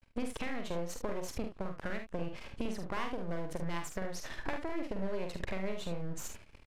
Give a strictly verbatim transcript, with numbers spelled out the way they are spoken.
These carriages, or to speak more correctly, these wagon loads of maskers, are very familiar to Parisians.